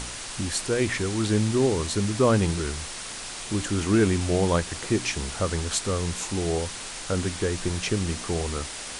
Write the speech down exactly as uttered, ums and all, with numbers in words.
Eustacia was indoors in the dining room, which was really more like a kitchen, having a stone floor and a gaping chimney corner,